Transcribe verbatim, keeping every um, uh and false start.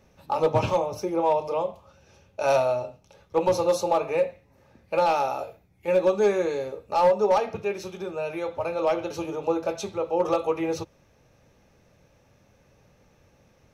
அந்த படம் சீக்கிரமாக வந்துடும். ரொம்ப சந்தோஷமாக இருக்குது. ஏன்னா எனக்கு வந்து நான் வந்து வாய்ப்பு தேடி சுற்றிட்டு இருந்தேன். நிறைய படங்கள் வாய்ப்பு தேடி சுற்றிட்டு இருக்கும்போது கட்சிப்பில் பவுடர்லாம் கொட்டின்னு